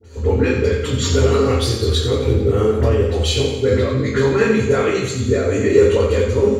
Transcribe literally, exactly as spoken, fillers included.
Ton problème, ben, tout ça. Non, non, le stéthoscope, un, croyez attention. D'accord, mais quand même, il t'arrive ce qui t'est arrivé il y a trois quatre ans.